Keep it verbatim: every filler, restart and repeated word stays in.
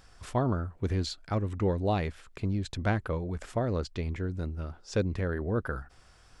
A farmer with his out-of-door life can use tobacco with far less danger than the sedentary worker.